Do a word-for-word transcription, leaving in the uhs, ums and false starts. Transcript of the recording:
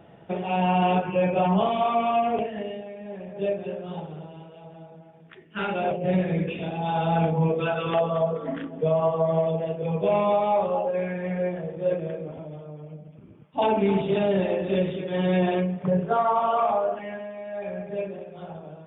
ابر بهار دل من حرف شرم و بلا دار دوباره دل من همیشه چشم انتظار